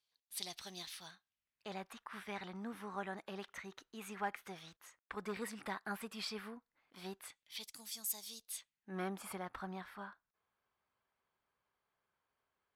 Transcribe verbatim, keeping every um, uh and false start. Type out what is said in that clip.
C'est la première fois. Elle a découvert le nouveau roll-on électrique Easy Wax de Veet. Pour des résultats in situ chez vous, Veet. Faites confiance à Veet. Même si c'est la première fois.